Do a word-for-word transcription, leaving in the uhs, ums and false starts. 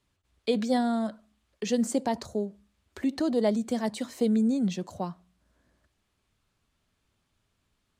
Eh bien, je ne sais pas trop. Plutôt de la littérature féminine, je crois.